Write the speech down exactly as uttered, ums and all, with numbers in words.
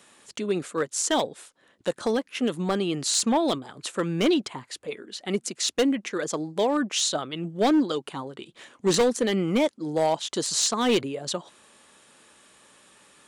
doing for itself, the collection of money in small amounts from many taxpayers and its expenditure as a large sum in one locality results in a net loss to society as a whole.